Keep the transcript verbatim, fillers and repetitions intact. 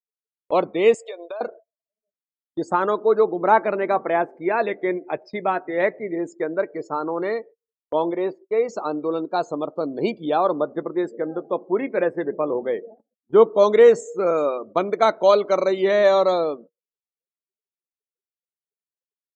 और देश के अंदर किसानों को जो गुमराह करने का प्रयास किया। लेकिन अच्छी बात यह है कि देश के अंदर किसानों ने कांग्रेस के इस आंदोलन का समर्थन नहीं किया और मध्य प्रदेश के अंदर तो पूरी तरह से विफल हो गए। जो कांग्रेस बंद का कॉल कर रही है और